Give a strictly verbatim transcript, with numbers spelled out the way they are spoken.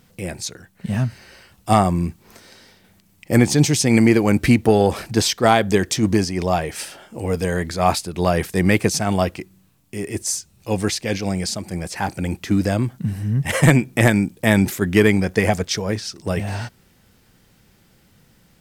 answer. Yeah. Um, and it's interesting to me that when people describe their too busy life or their exhausted life, they make it sound like it's overscheduling is something that's happening to them, mm-hmm. and and and forgetting that they have a choice. Like, yeah.